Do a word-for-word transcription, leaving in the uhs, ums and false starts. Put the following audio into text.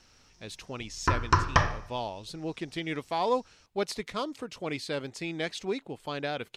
as twenty seventeen evolves. And we'll continue to follow what's to come for twenty seventeen. Next week, we'll find out if